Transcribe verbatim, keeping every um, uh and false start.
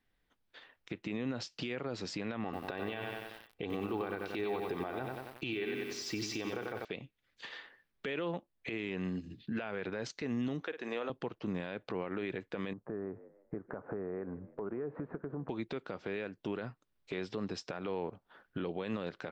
que tiene unas tierras así en la montaña, en un lugar aquí de Guatemala, y él sí siembra café, pero eh, la verdad es que nunca he tenido la oportunidad de probarlo directamente el café de él. Podría decirse que es un poquito de café de altura, que es donde está lo, lo bueno del café.